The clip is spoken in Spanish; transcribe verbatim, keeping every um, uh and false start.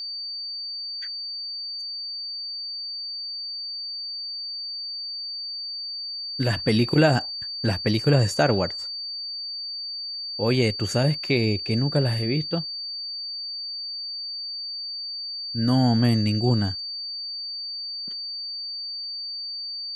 Las películas, las películas de Star Wars. Oye, ¿tú sabes que, que nunca las he visto? No, men, ninguna.